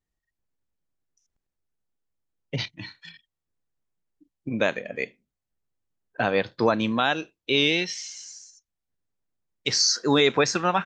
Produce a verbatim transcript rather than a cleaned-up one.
Dale, dale. A ver, tu animal es... es eh, ¿puede ser una mascota?